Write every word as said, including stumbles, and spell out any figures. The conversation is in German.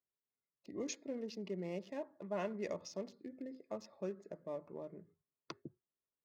Die ursprünglichen Gemächer waren wie auch sonst üblich aus Holz erbaut worden.